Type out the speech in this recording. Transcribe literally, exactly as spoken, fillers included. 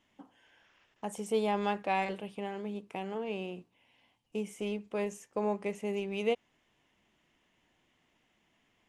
Así se llama acá el regional mexicano y, y sí, pues como que se divide.